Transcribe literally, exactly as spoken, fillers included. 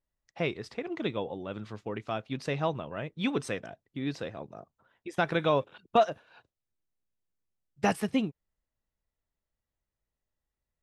Hey, is Tatum gonna go eleven for forty-five? You'd say hell no, right? You would say that. You would say hell no. He's not gonna go. But that's the thing.